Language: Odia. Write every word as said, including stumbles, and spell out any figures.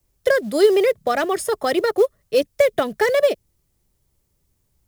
ମାତ୍ର ଦୁଇ ମିନିଟ୍ ପରାମର୍ଶ କରିବାକୁ ଏତେ ଟଙ୍କା ନେବେ?